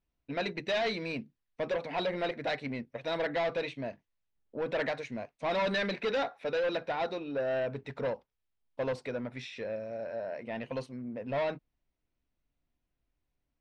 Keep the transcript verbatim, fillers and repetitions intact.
الملك بتاعي يمين، فانت رحت محلك الملك بتاعك يمين، رحت انا مرجعه تاني شمال وانت رجعته شمال، فهنقعد نعمل كده، فده يقول لك تعادل آه، بالتكرار. خلاص كده مفيش آه، آه، يعني خلاص م- اللي هو